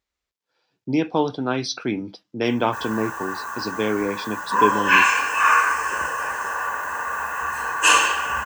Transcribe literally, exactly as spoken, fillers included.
Neapolitan ice cream, named after Naples, is a variation of spumoni.